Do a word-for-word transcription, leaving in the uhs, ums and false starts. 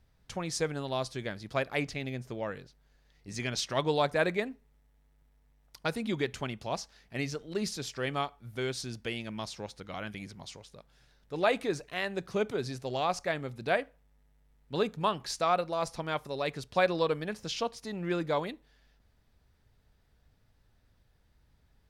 twenty-seven in the last two games. He played eighteen against the Warriors. Is he going to struggle like that again? I think he'll get twenty plus, and he's at least a streamer versus being a must-roster guy. I don't think he's a must-roster. The Lakers and the Clippers is the last game of the day. Malik Monk started last time out for the Lakers, played a lot of minutes. The shots didn't really go in.